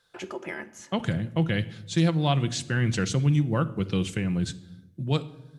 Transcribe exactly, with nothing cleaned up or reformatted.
biological parents. Okay. Okay. So you have a lot of experience there. So when you work with those families, what